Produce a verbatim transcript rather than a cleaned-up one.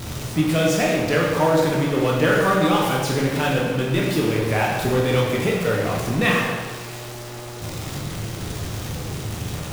Because, hey, Derek Carr is going to be the one. Derek Carr and the offense are going to kind of manipulate that to where they don't get hit very often. Now,